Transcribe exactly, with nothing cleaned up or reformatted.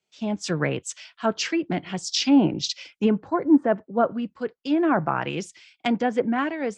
cancer rates, how treatment has changed, the importance of what we put in our bodies, and does it matter as